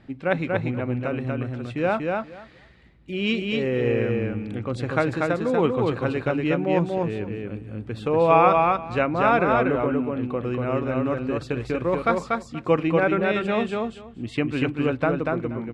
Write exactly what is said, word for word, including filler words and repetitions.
y trágicos, muy lamentables en nuestra ciudad. Y eh, el concejal César Lugo, el concejal de Cambiemos, eh, empezó a llamar, habló con, con el coordinador del norte, Sergio Rojas, y coordinaron ellos, y siempre yo estuve al tanto, porque